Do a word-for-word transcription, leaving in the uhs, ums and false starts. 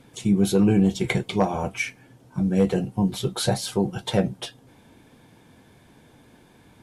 He was a lunatic at large and made an unsuccessful attempt.